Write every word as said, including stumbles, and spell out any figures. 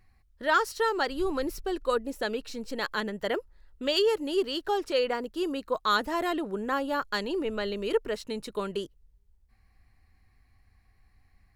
రాష్ట్ర మరియు మునిసిపల్ కోడ్ని సమీక్షించిన అనంతరం, మేయర్ని రీకాల్ చేయడానికి మీకు ఆధారాలు ఉన్నాయా అని మిమ్మల్ని మీరు ప్రశ్నించుకోండి.